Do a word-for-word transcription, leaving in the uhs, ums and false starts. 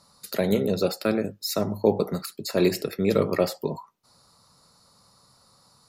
Устранения застали самых опытных специалистов мира врасплох.